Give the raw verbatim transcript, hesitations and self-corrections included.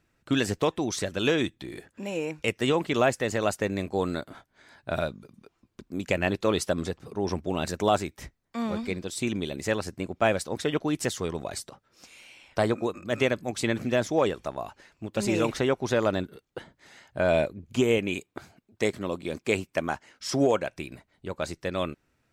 kyllä se totuus sieltä löytyy. Niin. Että jonkinlaisten sellaisten, niin kuin, äh, mikä nämä nyt olisi, tämmöiset ruusunpunaiset lasit, mm. oikein niitä on silmillä, niin sellaiset niin kuin päivästä, onko se joku itsesuojeluvaisto? Tai joku, mä en tiedä, onko siinä nyt mitään suojeltavaa, mutta niin. siis onko se joku sellainen äh, geeniteknologian kehittämä suodatin, joka sitten on